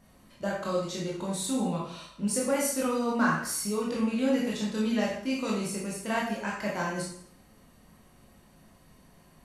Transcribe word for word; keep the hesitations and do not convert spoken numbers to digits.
Dal codice del consumo, un sequestro maxi, oltre un milione e trecentomila articoli sequestrati a Catania.